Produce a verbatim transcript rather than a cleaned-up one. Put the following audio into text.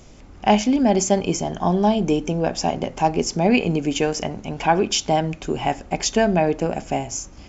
Ashley Madison is an online dating website that targets married individuals and encourages them to have extramarital affairs